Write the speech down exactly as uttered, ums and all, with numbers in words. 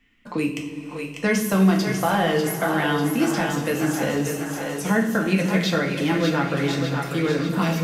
week. week. There's so much buzz around these types of businesses. It's hard for me to picture a gambling operation with fewer than five